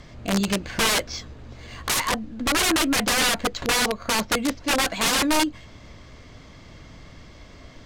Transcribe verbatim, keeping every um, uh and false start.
and you can put, I, I, the way I made my die, I put twelve across. They just fill up having me.